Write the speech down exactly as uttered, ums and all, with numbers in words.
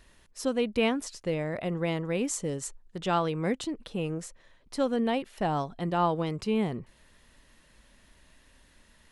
So they danced there and ran races, the jolly merchant kings, till the night fell and all went in.